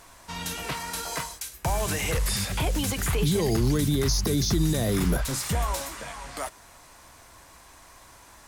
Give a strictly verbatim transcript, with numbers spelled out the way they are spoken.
All the hits. Hit music station. Your radio station name. Let's go.